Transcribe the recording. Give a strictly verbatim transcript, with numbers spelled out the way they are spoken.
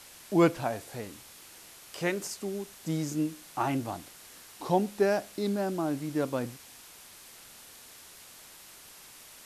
urteilsfähig. Kennst du diesen Einwand? Kommt der immer mal wieder bei dir?